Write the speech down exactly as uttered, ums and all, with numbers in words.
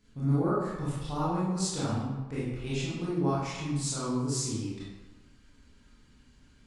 When the work of plowing was done, they patiently watched him sow the seed.